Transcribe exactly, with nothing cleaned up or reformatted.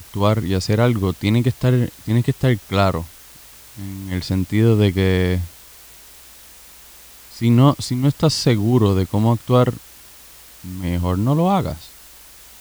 actuar y hacer algo, tiene que estar, tiene que estar claro. En el sentido de que si no, si no estás seguro de cómo actuar, mejor no lo hagas.